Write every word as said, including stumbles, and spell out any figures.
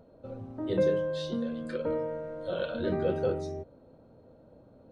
验证系的一个呃人格特质。